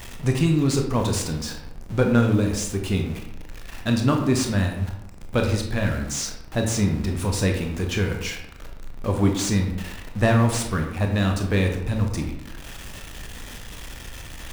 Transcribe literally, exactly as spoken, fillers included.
The king was a Protestant, but no less the king, and not this man, but his parents, had sinned in forsaking the church, of which sin their offspring had now to bear the penalty.